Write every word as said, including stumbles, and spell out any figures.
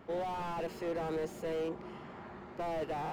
A lot of food on this thing, but uh,